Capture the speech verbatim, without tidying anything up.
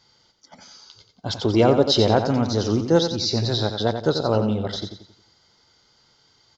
Estudià el batxillerat en els jesuïtes i ciències exactes a la universitat.